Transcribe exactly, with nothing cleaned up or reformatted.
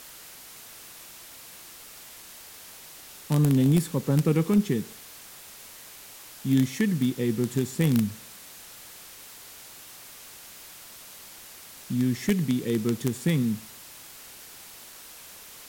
On není schopen to dokončit. You should be able to sing. You should be able to sing.